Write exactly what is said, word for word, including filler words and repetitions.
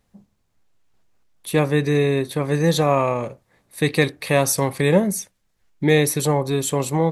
Tu avais des, tu avais déjà fait quelques créations freelance, mais ce genre de changement